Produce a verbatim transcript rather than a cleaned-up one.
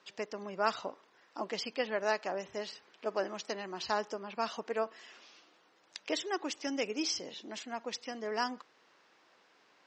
respeto muy bajo, aunque sí que es verdad que a veces lo podemos tener más alto, más bajo, pero que es una cuestión de grises, no es una cuestión de blanco.